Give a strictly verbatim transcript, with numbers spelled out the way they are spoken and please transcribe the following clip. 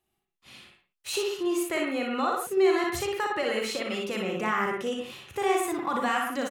Všichni jste mě moc mile překvapili všemi těmi dárky, které jsem od vás dostala.